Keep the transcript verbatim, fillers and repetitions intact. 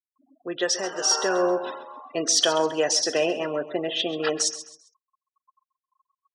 We just had the stove installed yesterday, and we're finishing the installation.